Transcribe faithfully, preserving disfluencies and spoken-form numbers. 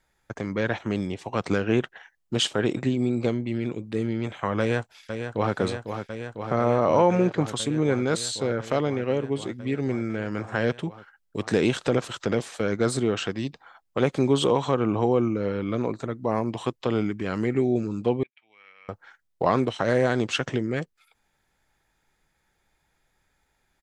امبارح مني فقط لا غير. مش فارق لي مين جنبي، مين قدامي، مين حواليا، وهكذا. فا اه ممكن فصيل من الناس آه، فعلا يغير جزء كبير من آه، من حياته، وتلاقيه اختلف اختلاف آه، جذري وشديد. ولكن جزء آخر اللي هو ال- اللي أنا قلت لك بقى عنده خطة للي بيعمله، منضبط وعنده حياة يعني بشكل ما.